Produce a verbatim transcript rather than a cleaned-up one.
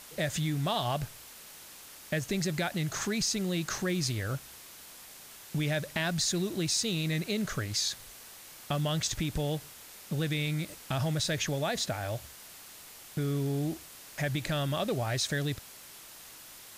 F U mob. As things have gotten increasingly crazier, we have absolutely seen an increase amongst people living a homosexual lifestyle who have become otherwise fairly